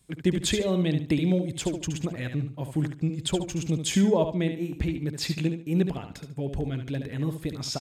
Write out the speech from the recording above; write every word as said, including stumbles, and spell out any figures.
debuterede med en demo i to tusind atten og fulgte den i to tusind tyve op med en E P med titlen Indebrændt, hvorpå man blandt andet finder